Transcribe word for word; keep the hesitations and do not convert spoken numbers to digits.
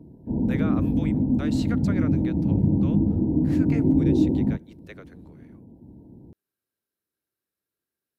내가 안 보임, 나의 시각장애라는 게 더욱더 크게 보이는 시기가 이때가 된 거예요.